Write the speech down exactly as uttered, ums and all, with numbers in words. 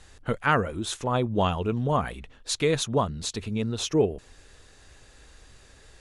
Her arrows fly wild and wide, scarce one sticking in the straw.